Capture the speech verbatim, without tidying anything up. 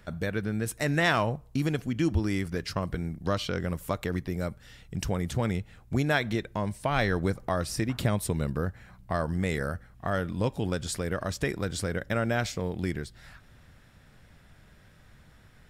better than this. And now, even if we do believe that Trump and Russia are going to fuck everything up in twenty twenty, we not get on fire with our city council member, our mayor, our local legislator, our state legislator, and our national leaders.